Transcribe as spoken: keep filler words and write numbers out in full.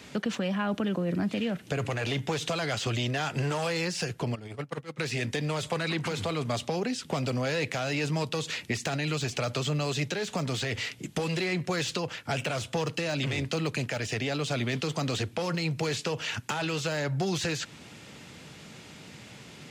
lo que fue dejado por el gobierno anterior. Pero ponerle impuesto a la gasolina no es, como lo dijo el propio presidente, no es ponerle impuesto a los más pobres, cuando nueve de cada diez motos están en los estratos uno, dos y tres, cuando se pondría impuesto al transporte de alimentos, lo que encarecería los alimentos, cuando se pone impuesto a los eh, buses.